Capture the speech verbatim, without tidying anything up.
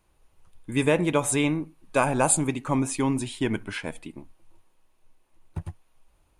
Wir werden jedoch sehen, daher lassen wir die Kommission sich hiermit beschäftigen.